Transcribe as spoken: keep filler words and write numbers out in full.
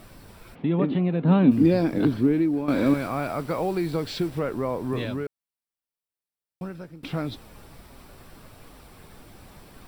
You're watching it at home. Yeah, it was really white. I mean, I, I got all these like Super eight raw. Yeah. I wonder if they can trans.